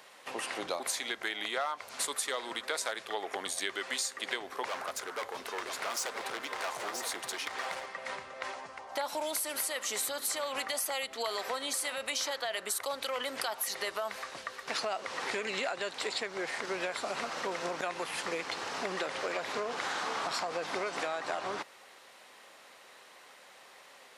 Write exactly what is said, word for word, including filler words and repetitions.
უცილებელია სოციალური და სარიტუალო ღონისძიებების კიდევ უფრო გამკაცრება კონტროლის განსაკუთრებით დახურულ სივრცეში. დახურულ სივრცეებში სოციალური და სარიტუალო ღონისძიებების ჩატარების კონტროლი მკაცრდება. ახლა ძველი ადაპტაციებში რო როგორ გამოსვლით, უნდა ყველას რომ ახალგაზრდულად გაატარონ.